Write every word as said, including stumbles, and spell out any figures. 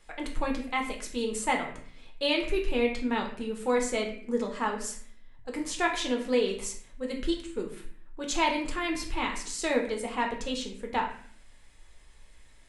and point of ethics being settled, Anne prepared to mount the aforesaid little house, a construction of laths with a peaked roof, which had in times past served as a habitation for Duff.